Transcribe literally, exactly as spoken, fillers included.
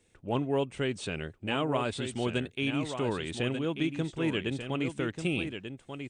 One World Trade Center now rises more than eighty stories and will be completed in twenty thirteen.